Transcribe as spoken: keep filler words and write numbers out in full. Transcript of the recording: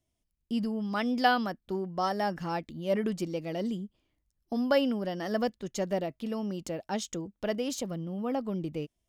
ಇದು ಮಂಡ್ಲಾ ಮತ್ತು ಬಾಲಾಘಾಟ್ ಎರಡು ಜಿಲ್ಲೆಗಳಲ್ಲಿ ಒಂಬೈನೂರ ನಲವತ್ತು ಚದರ ಕಿಲೋಮೀಟರ್ ಅಷ್ಟು ಪ್ರದೇಶವನ್ನು ಒಳಗೊಂಡಿದೆ.